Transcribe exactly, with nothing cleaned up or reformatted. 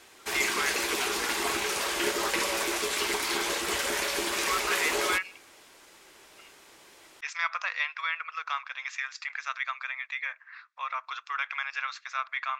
इसमें आप पता है एंड टू एंड मतलब काम करेंगे, सेल्स टीम के साथ भी काम करेंगे, ठीक है, और आपको जो प्रोडक्ट मैनेजर है उसके साथ भी काम